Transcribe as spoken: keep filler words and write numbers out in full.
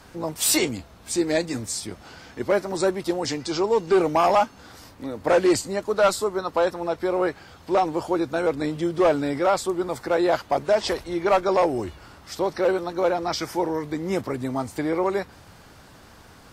Ну, всеми, всеми одиннадцатью. И поэтому забить им очень тяжело, дыр мало, пролезть некуда особенно, поэтому на первый план выходит, наверное, индивидуальная игра, особенно в краях, подача и игра головой. Что, откровенно говоря, наши форварды не продемонстрировали.